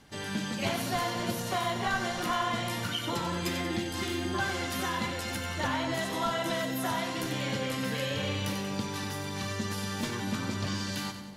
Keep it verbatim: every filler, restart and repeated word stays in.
Gestern ist Vergangenheit, vor dir liegt die neue Zeit. Deine Träume zeigen dir den Weg.